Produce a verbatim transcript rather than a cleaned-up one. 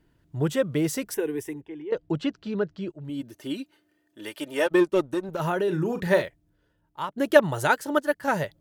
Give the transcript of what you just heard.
मुझे basic servicing के लिए उचित कीमत की उम्मीद थी, लेकिन यह बिल तो दिन दहाड़े लूट है! आपने क्या मज़ाक समझ रखा है?